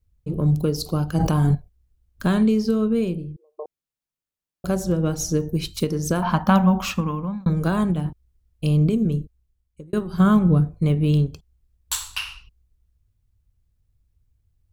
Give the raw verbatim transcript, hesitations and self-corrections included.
mu kwezi kwa kataano kandi izooba eri abakazi babaasize kwihikiriza hatariho kushorora omu nganda, endimi, eby'obuhangwa n'ebindi.